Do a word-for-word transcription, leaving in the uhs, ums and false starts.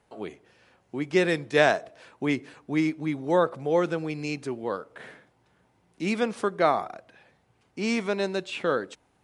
We we get in debt. We we we work more than we need to work. Even for God, even in the church.